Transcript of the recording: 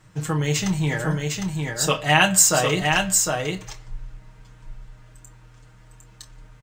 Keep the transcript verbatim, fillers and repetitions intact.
Information here. Information here. So add site. So add site.